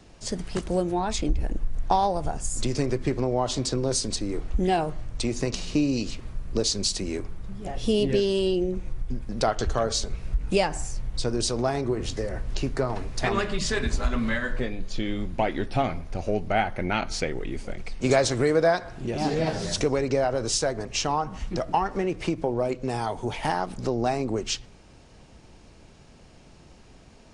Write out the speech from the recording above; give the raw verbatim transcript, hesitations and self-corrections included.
To the people in Washington, all of us. Do you think that people in Washington listen to you? No. Do you think he listens to you? Yes. He yes. being? Doctor Carson. Yes. So there's a language there. Keep going. Tell and me. Like you said, it's un-American to bite your tongue, to hold back and not say what you think. You guys agree with that? Yes. yes. yes. It's a good way to get out of the segment. Sean, there aren't many people right now who have the language